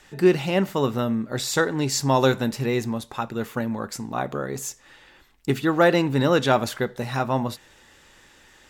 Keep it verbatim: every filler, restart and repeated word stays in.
A good handful of them are certainly smaller than today's most popular frameworks and libraries. If you're writing vanilla JavaScript, they have almost